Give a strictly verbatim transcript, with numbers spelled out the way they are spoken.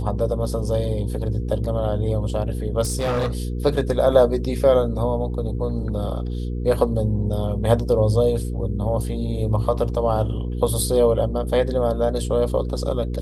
محددة مثلا زي فكرة الترجمة الآلية ومش عارف ايه. بس يعني فكرة القلق دي فعلا ان هو ممكن يكون آه، بياخد من آه، بيهدد الوظائف، وان هو في مخاطر طبعا الخصوصية والأمان، فهي دي اللي مقلقاني شوية، فقلت أسألك.